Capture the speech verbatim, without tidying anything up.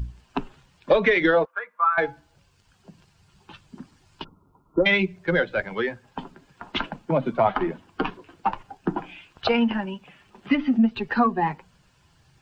Okay, girls, take five. Janie, come here a second, will you? He wants to talk to you. Jane, honey, this is Mister Kovac.